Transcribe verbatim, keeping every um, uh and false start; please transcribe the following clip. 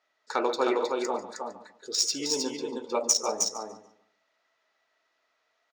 Carlotta J. krank. Christine nimmt den Platz ein.